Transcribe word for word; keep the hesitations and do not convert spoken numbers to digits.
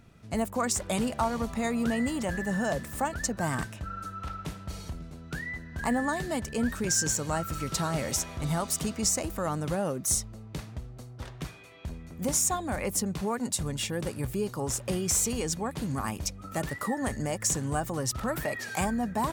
And of course, any auto repair you may need under the hood, front to back. An alignment increases the life of your tires and helps keep you safer on the roads. This summer, it's important to ensure that your vehicle's A C is working right, that the coolant mix and level is perfect, and the battery